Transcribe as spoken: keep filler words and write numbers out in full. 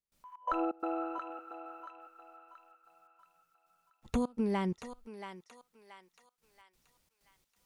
Burgenland, Burgenland, Burgenland, Burgenland.